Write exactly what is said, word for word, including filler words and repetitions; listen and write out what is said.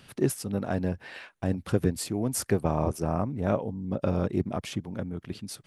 ist, sondern eine, ein Präventionsgewahrsam, ja, um äh, eben Abschiebung ermöglichen zu